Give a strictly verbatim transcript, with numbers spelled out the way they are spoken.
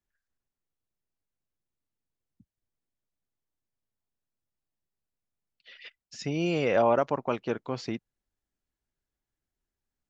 Sí, ahora por cualquier cosita.